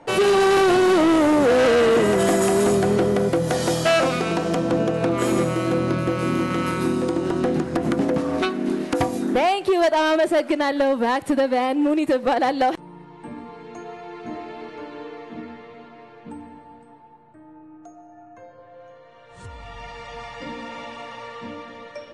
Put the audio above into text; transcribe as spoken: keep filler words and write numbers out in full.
Thank you በጣም አመሰግናለሁ back to the band ሙኒ ተባላለሁ